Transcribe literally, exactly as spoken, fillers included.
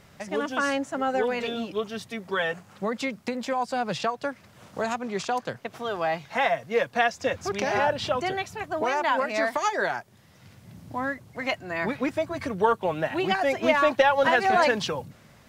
Just gonna we'll just, find some other we'll way do, to eat. We'll just do bread. Weren't you? Didn't you also have a shelter? What happened to your shelter? It flew away. Had, yeah, past tense. Okay. We had a shelter. Didn't expect the wind out Where's here. Where's your fire at? We're we're getting there. We, we think we could work on that. We, we got think some, yeah, we think that one has potential. Like